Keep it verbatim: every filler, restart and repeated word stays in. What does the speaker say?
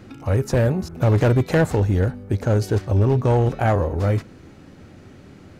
by its ends. Now we got to be careful here because there's a little gold arrow right